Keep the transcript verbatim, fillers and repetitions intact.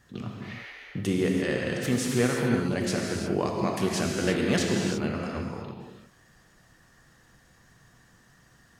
Det eh, finns flera kommuner exempel på att man till exempel lägger ner skolorna i de här områdena.